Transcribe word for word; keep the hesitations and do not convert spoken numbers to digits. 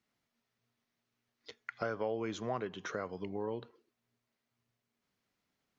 I have always wanted to travel the world.